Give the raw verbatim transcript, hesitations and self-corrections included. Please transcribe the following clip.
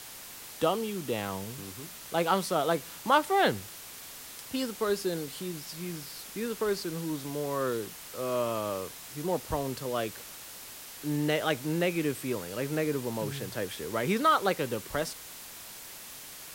dumb you down. Mm-hmm. Like, I'm sorry. Like, my friend, he's a person, he's, he's, he's a person who's more, uh, he's more prone to, like, ne- like negative feeling, like negative emotion mm-hmm. type shit, right? He's not, like, a depressed